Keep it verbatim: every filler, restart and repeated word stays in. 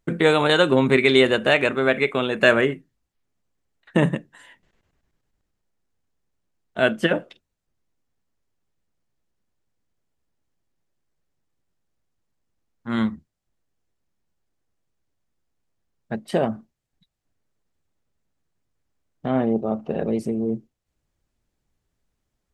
छुट्टियों का मजा तो घूम फिर के लिया जाता है, घर पे बैठ के कौन लेता है भाई। अच्छा। हम्म। अच्छा। हाँ ये बात तो है भाई, सही है।